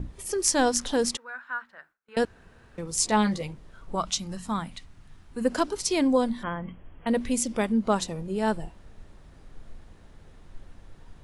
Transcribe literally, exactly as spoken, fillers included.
themselves close to where Hatta, the other, was standing, watching the fight, with a cup of tea in one hand and a piece of bread and butter in the other.